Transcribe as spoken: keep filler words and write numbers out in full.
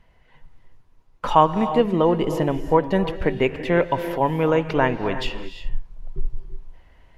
Cognitive load is an important predictor of formulaic language.